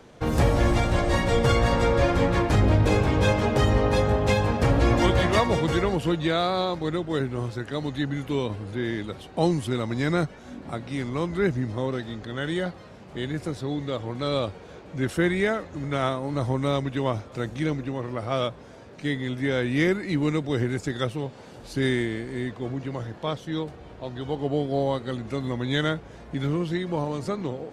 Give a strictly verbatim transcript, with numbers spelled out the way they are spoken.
Continuamos, continuamos hoy ya, bueno, pues nos acercamos diez minutos de las once de la mañana aquí en Londres, misma hora aquí en Canarias, en esta segunda jornada de feria, una, una jornada mucho más tranquila, mucho más relajada que en el día de ayer, y bueno, pues en este caso se, eh, con mucho más espacio, aunque poco a poco va calentando la mañana, y nosotros seguimos avanzando.